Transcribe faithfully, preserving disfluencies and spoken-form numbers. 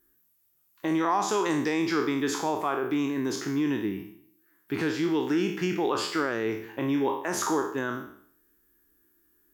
And you're also in danger of being disqualified of being in this community because you will lead people astray and you will escort them